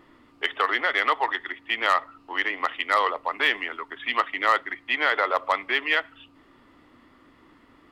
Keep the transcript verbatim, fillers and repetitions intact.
extraordinaria, no porque Cristina hubiera imaginado la pandemia, lo que sí imaginaba Cristina era la pandemia